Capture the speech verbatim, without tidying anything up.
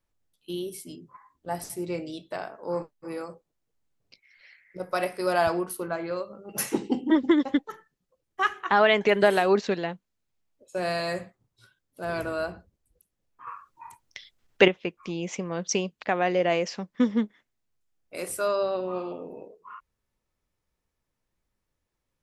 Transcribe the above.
Y sí, la sirenita, obvio. Me parezco igual a la Úrsula, yo. Ahora entiendo a la Úrsula. Sí, la verdad. Perfectísimo, sí, cabal era eso. Eso